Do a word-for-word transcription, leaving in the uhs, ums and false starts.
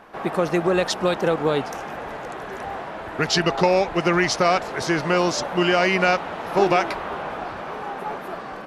because they will exploit it out wide. Richie McCaw with the restart. This is Mills Muliaina, fullback.